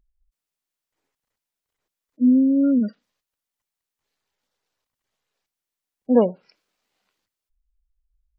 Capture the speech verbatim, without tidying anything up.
음. 네.